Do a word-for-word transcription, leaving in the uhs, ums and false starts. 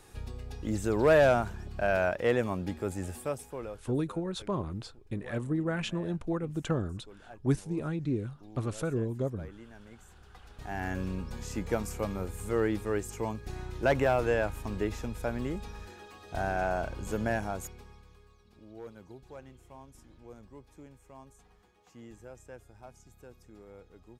is a rare uh, element because it's the first follower. Fully corresponds, in every rational import of the terms, with the idea of a federal government. And she comes from a very, very strong Lagardère Foundation family. Uh, the mare has won a Group one in France, won a Group two in France. She is herself a half-sister to a, a Group